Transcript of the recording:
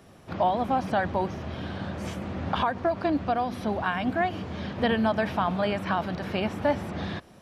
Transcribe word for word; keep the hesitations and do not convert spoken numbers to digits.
All of us are both heartbroken but also angry that another family is having to face this.